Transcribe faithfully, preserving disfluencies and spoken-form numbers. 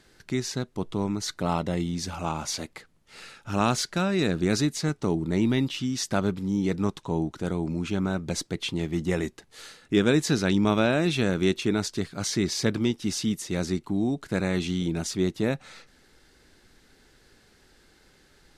Ky se potom skládají z hlásek. Hláska je v jazyce tou nejmenší stavební jednotkou, kterou můžeme bezpečně vydělit. Je velice zajímavé, že většina z těch asi sedmi tisíc jazyků, které žijí na světě,